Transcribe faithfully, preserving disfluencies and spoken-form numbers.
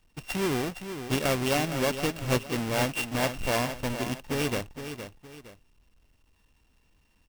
True, the Ariane rocket has been launched not far from the equator.